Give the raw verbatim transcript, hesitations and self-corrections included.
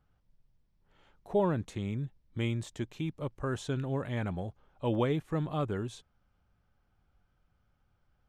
Quarantine means to keep a person or animal away from others